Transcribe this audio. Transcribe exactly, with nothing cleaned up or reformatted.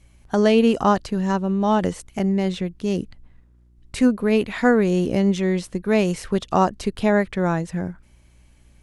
A lady ought to have a modest and measured gait. Too great hurry injures the grace which ought to characterize her.